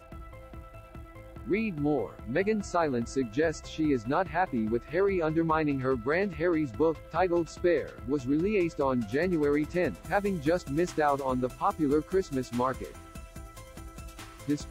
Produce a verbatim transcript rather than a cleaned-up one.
Read more. Meghan's silence suggests she is not happy with Harry undermining her brand. Harry's book, titled Spare, was released on January tenth, having just missed out on the popular Christmas market. Despite